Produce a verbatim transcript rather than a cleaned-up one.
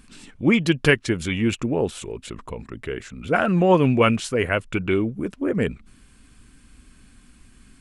We detectives are used to all sorts of complications, and more than once they have to do with women.